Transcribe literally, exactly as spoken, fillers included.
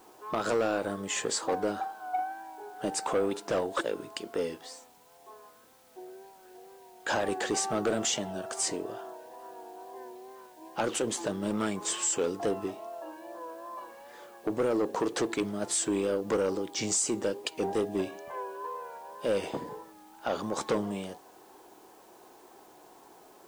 მაღლა არ ამიშვეს ხო და მეც ქვევით დაუყევი კიბეებს ქარიქრის მაგრამ შენ არ გცივა არ წვიმს და მე მაინც ვსველდები უბრალო ქურთუკი მაცვია უბრალო ჯინსი და კედები ე აღმოხდომია